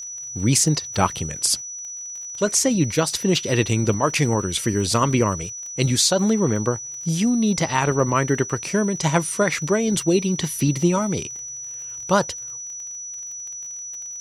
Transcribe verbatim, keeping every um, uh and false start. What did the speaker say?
Recent documents. Let's say you just finished editing the marching orders for your zombie army, and you suddenly remember you need to add a reminder to procurement to have fresh brains waiting to feed the army. But